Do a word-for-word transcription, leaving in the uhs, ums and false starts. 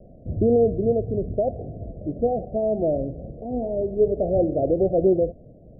Ini dia nak kena stop. Kita sama. Ah, dia bertahan. Tak ada apa-apa.